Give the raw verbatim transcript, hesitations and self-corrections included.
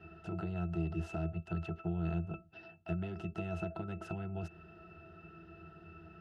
tu ganhar dele, sabe? Então, tipo, é, é meio que tem essa conexão emocional.